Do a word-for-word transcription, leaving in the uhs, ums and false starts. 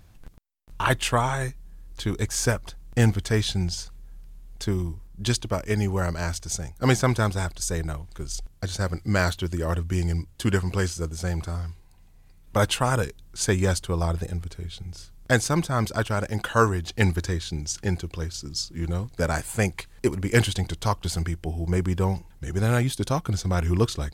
I try to accept invitations to just about anywhere I'm asked to sing. I mean, sometimes I have to say no because I just haven't mastered the art of being in two different places at the same time. But I try to say yes to a lot of the invitations. And sometimes I try to encourage invitations into places, you know, that I think it would be interesting to talk to some people who maybe don't, maybe they're not used to talking to somebody who looks like